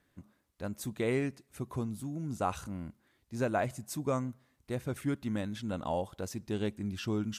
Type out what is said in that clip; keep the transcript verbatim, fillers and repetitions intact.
dann zu Geld für Konsumsachen, dieser leichte Zugang, der verführt die Menschen dann auch, dass sie direkt in die Schulden